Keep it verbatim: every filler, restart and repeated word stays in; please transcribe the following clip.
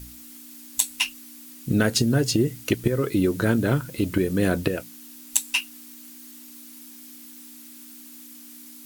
Nachi Nachi kipiro i Uganda i dwe me adek.